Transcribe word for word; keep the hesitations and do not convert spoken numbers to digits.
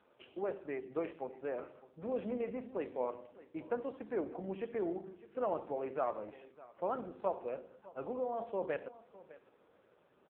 U S B dois ponto zero, duas mini DisplayPort e tanto o C P U como o G P U serão atualizáveis. Falando de software, a Google lançou a beta